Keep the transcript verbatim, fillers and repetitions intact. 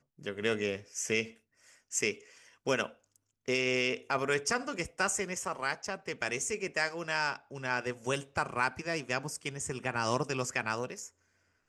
Yo creo que sí, sí. Bueno, eh, aprovechando que estás en esa racha, ¿te parece que te haga una, una de vuelta rápida y veamos quién es el ganador de los ganadores?